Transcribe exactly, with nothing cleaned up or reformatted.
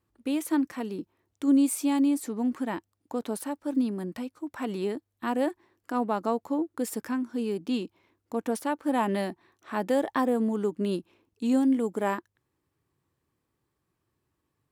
बे सानखालि टुनीशियानि सुबुंफोरा गथ'साफोरनि मोनथायखौ फालियो आरो गावबागावखौ गोसोखां होयो दि गथ'साफोरानो हादोर आरो मुलुगनि इयुन लुग्रा।